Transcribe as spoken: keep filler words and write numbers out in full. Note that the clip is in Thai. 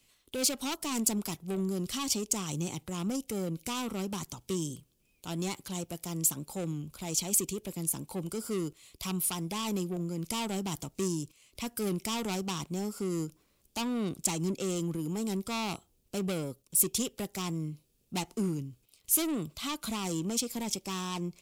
โดยเฉพาะการจำกัดวงเงินค่าใช้จ่ายในอัตราไม่เกินเก้าร้อยบาทต่อปีตอนนี้ใครประกันสังคมใครใช้สิทธิประกันสังคมก็คือทำฟันได้ในวงเงินเก้าร้อยบาทต่อปีถ้าเกินเก้าร้อยบาทเนี่ยก็คือต้องจ่ายเงินเองหรือไม่งั้นก็ไปเบิกสิทธิประกันแบบอื่นซึ่งถ้าใครไม่ใช่ข้าราชการ